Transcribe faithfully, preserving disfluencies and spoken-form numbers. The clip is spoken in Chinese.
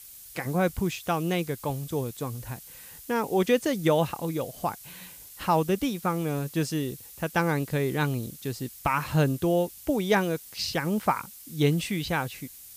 赶快 push 到那个工作的状态。那我觉得这有好有坏。好的地方呢，就是它当然可以让你就是把很多不一样的想法延续下去。